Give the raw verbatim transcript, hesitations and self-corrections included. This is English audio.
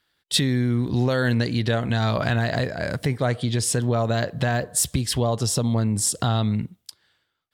to learn that you don't know. And I, I think like you just said, well, that, that speaks well to someone's, um,